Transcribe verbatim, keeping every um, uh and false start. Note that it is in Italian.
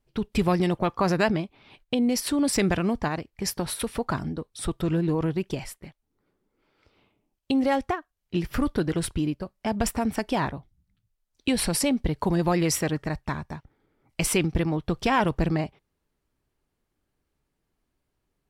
Tutti vogliono qualcosa da me e nessuno sembra notare che sto soffocando sotto le loro richieste. In realtà, il frutto dello spirito è abbastanza chiaro. Io so sempre come voglio essere trattata. È sempre molto chiaro per me